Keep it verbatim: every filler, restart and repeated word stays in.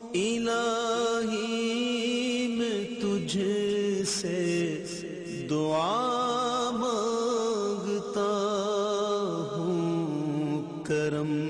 इलाही मैं तुझसे दुआ मांगता हूँ करम